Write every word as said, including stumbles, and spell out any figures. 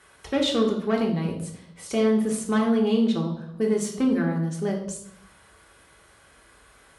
Threshold of wedding nights stands the smiling angel with his finger on his lips.